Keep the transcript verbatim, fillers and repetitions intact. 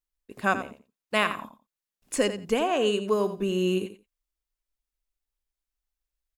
becoming. Now, today will be